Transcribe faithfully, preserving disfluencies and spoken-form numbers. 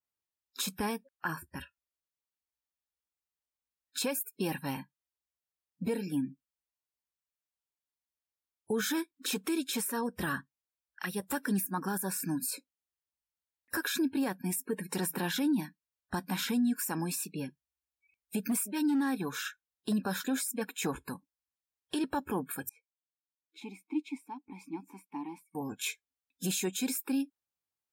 Читает автор. Часть первая. Берлин. Уже четыре часа утра, а я так и не смогла заснуть. Как же неприятно испытывать раздражение по отношению к самой себе. Ведь на себя не наорешь и не пошлешь себя к черту. Или попробовать. Через три часа проснется старая сволочь. Еще через три